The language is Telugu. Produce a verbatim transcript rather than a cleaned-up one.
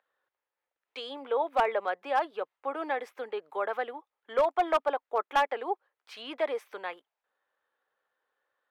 టీంలో వాళ్ల మధ్య ఎప్పుడూ నడుస్తుండే గొడవలు, లోపల్లోపల కొట్లాటలు చీదరేస్తున్నాయి.